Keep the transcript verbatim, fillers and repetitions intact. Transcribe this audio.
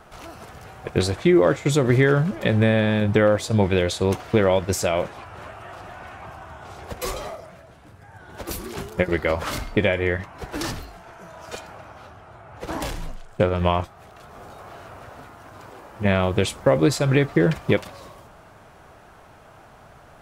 There's a few archers over here, and then there are some over there, so we'll clear all this out. There we go. Get out of here. Shove them off. Now, there's probably somebody up here. Yep.